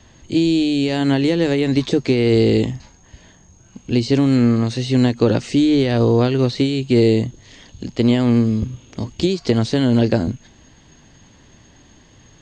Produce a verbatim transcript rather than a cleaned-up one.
Y a Analía le habían dicho que le hicieron, no sé si una ecografía o algo así, que tenía un, unos quistes, no sé, no alcanzan.